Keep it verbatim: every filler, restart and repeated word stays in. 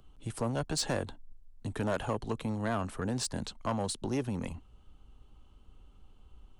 He flung up his head and could not help looking round for an instant, almost believing me.